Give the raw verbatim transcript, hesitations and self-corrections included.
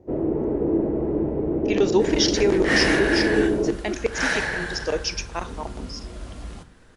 Philosophisch-theologische Hochschulen sind ein Spezifikum des deutschen Sprachraums.